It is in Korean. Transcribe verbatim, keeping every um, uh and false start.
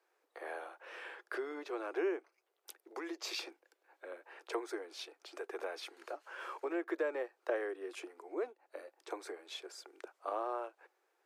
야, 그 전화를 물리치신 정소연 씨 진짜 대단하십니다. 오늘 그단의 다이어리의 주인공은 정소연 씨였습니다. 아,